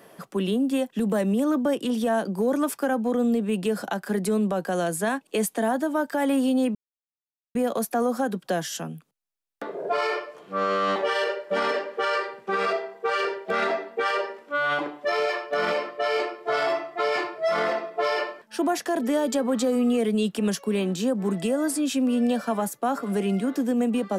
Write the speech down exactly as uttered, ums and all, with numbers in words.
Пулинде Любомилова Илья Горлов карабурынны бегех аккордеон бакалаза эстрада вокале ене бе осталоха дупташшан. Шубашкарды ажабоджа юнеріне икемеш куленже бургелазын жемьене хаваспах верендю тыдымебе